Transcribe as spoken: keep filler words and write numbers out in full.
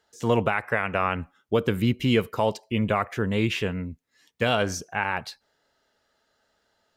Just a little background on what the V P of Cult Indoctrination does at